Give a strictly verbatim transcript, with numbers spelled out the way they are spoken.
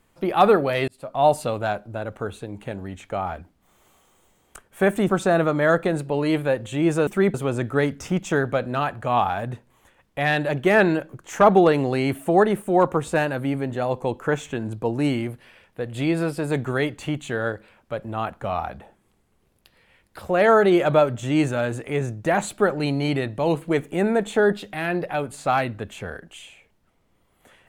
be other ways to also that, that a person can reach God. fifty percent of Americans believe that Jesus was a great teacher but not God. And again, troublingly, forty-four percent of evangelical Christians believe that Jesus is a great teacher but not God. Clarity about Jesus is desperately needed both within the church and outside the church.